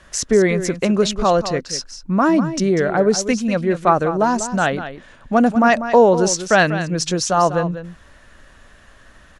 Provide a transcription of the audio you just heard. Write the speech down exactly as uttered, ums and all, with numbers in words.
experience of English politics. My dear, I was thinking of your father last night, one of my oldest friends, Mister Salvin.